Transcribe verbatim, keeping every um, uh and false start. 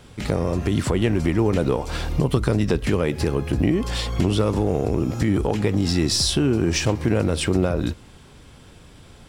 En pays foyer, le vélo, on adore. Notre candidature a été retenue. Nous avons pu organiser ce championnat national